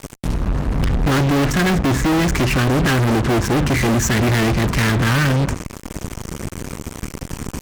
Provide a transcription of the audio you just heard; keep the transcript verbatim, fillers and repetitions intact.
یاد گرفتن از بسیاری از کشورها در حال توسعه که خیلی سریع حرکت کردند